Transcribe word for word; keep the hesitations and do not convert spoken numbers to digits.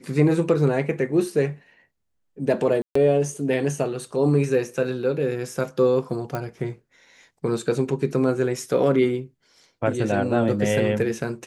tú tienes un personaje que te guste, de por ahí debes- deben estar los cómics, debe estar el lore, debe estar todo como para que conozcas un poquito más de la historia y, y Parce, ese la verdad, a mí mundo que es tan me, interesante.